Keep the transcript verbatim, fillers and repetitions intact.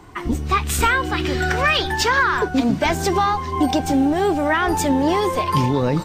That sounds like a great job! And best of all, you get to move around to music. What?